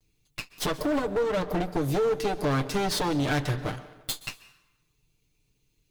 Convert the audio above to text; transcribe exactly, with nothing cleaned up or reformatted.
Chakula bora kuliko vyote kwa Wateso ni atapa.